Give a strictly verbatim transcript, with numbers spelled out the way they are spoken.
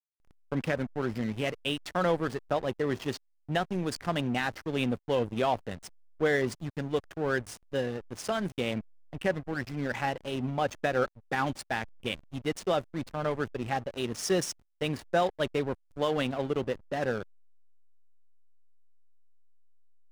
from Kevin Porter Junior He had eight turnovers. It felt like there was just nothing was coming naturally in the flow of the offense. Whereas you can look towards the, the Suns game, and Kevin Porter Junior had a much better bounce-back game. He did still have three turnovers, but he had the eight assists. Things felt like they were flowing a little bit better